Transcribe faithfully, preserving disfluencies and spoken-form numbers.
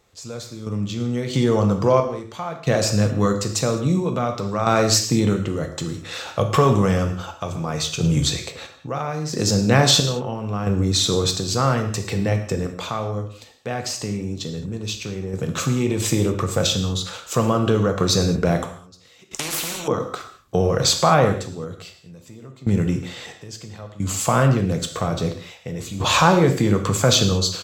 It's Leslie Odom Junior here on the Broadway Podcast Network to tell you about the Rise Theater Directory, a program of Maestro Music. Rise is a national online resource designed to connect and empower backstage and administrative and creative theater professionals from underrepresented backgrounds. If you work or aspire to work in the theater community, this can help you find your next project. And if you hire theater professionals,